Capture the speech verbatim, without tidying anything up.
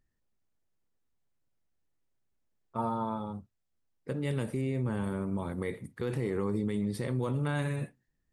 Ờ, tất nhiên là khi mà mỏi mệt cơ thể rồi thì mình sẽ muốn